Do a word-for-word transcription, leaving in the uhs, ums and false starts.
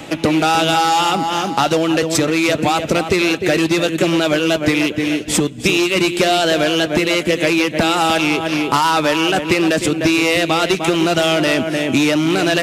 ാകാം അതുകൊണ്ട് ചെറിയ പാത്രത്തിൽ കരുതി വെക്കുന്ന വെള്ളത്തിൽ ശുദ്ധീകരിക്കാതെ വെള്ളത്തിലേക്ക് കൈയിട്ടാൽ ആ വെള്ളത്തിന്റെ ശുദ്ധിയെ ബാധിക്കുന്നതാണ് എന്ന നില